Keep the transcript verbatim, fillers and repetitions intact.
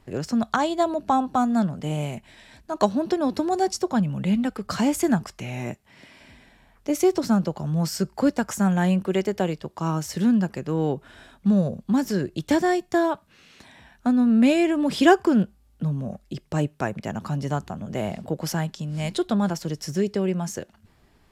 けどその間もパンパンなので、なんか本当にお友達とかにも連絡返せなくて、で生徒さんとかもすっごいたくさん ライン くれてたりとかするんだけど、もうまずいただいたあのメールも開くのもいっぱいいっぱいみたいな感じだったので、ここ最近ねちょっとまだそれ続いております。